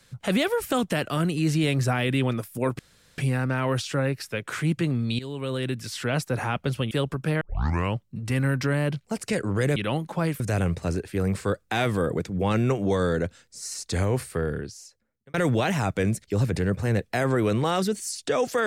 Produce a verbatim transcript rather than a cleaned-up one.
Have you ever felt that uneasy anxiety when the four p.m. hour strikes? The creeping meal-related distress that happens when you feel prepared? Dinner dread? Let's get rid of you don't quite of that unpleasant feeling forever with one word: Stouffer's. No matter what happens, you'll have a dinner plan that everyone loves with Stouffer's.